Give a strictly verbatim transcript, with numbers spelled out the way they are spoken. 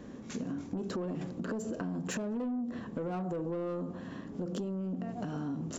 Yeah, me too leh. Because uh, traveling around the world, looking uh,